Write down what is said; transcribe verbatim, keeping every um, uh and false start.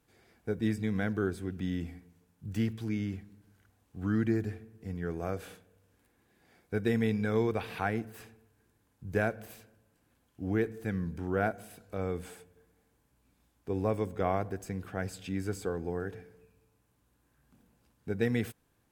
that these new members would be deeply rooted in your love, that they may know the height, depth, width, and breadth of the love of God that's in Christ Jesus our Lord, that they may